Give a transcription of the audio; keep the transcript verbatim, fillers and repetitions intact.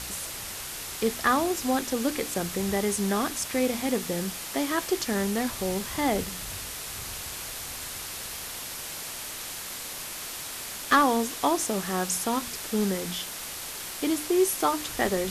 If owls want to look at something that is not straight ahead of them, they have to turn their whole head. Owls also have soft plumage. It is these soft feathers